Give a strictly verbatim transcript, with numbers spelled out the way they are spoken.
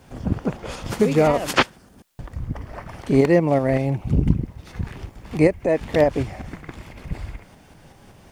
Good we job. Have. Get him, Lorraine. Get that crappie.